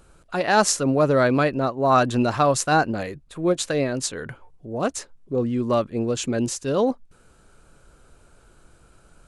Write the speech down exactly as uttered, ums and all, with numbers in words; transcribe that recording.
I asked them whether I might not lodge in the house that night, to which they answered, "What? Will you love Englishmen still?"